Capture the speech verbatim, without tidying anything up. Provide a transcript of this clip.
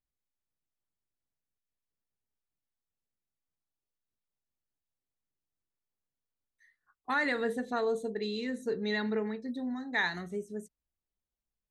Olha, você falou sobre isso, me lembrou muito de um mangá. Não sei se você